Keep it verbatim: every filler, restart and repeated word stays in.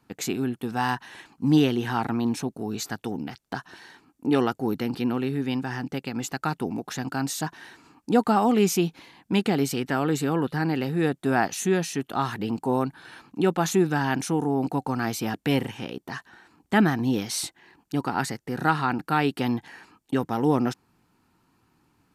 yltyvää mieliharmin sukuista tunnetta, jolla kuitenkin oli hyvin vähän tekemistä katumuksen kanssa, joka olisi, mikäli siitä olisi ollut hänelle hyötyä, syössyt ahdinkoon, jopa syvään suruun kokonaisia perheitä. Tämä mies, joka asetti rahan kaiken, jopa luonnosta